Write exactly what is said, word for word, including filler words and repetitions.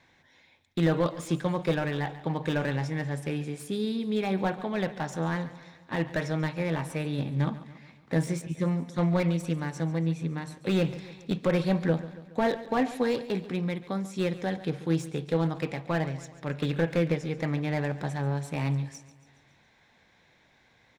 Y luego sí como que lo, como que lo relacionas hasta y dices, sí, mira, igual como le pasó al, al personaje de la serie, ¿no? Entonces sí, son, son buenísimas, son buenísimas. Oye, y por ejemplo, ¿cuál, cuál fue el primer concierto al que fuiste? Qué bueno que te acuerdes, porque yo creo que de eso yo también ya de haber pasado hace años.